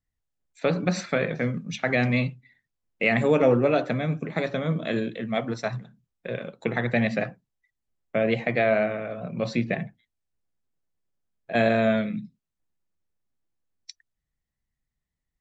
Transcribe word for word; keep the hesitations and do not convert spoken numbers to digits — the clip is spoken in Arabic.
ف- بس ف- فمش حاجة يعني إيه. يعني هو لو الورق تمام كل حاجة تمام، ال- المقابلة سهلة. آه، كل حاجة تانية سهلة. فدي حاجة بسيطة يعني. آم،